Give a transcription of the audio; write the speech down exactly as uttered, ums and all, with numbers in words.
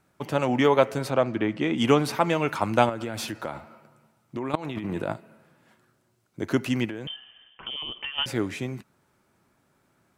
못하는 우리와 같은 사람들에게 이런 사명을 감당하게 하실까? 놀라운 일입니다. 근데 그 비밀은 세우신